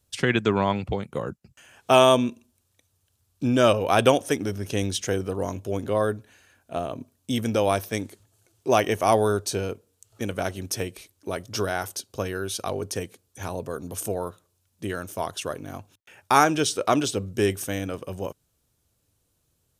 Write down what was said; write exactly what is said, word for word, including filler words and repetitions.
traded the wrong point guard. Um, no, I don't think that the Kings traded the wrong point guard. Um, even though I think, like, if I were to, in a vacuum, take, like, draft players, I would take Halliburton before De'Aaron Fox right now. I'm just I'm just a big fan of, of what